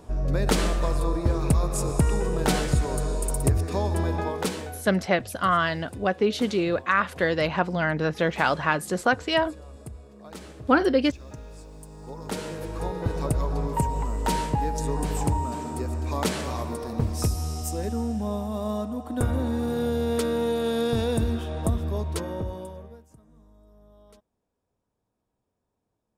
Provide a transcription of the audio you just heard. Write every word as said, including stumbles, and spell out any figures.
Some tips on what they should do after they have learned that their child has dyslexia. One of the biggest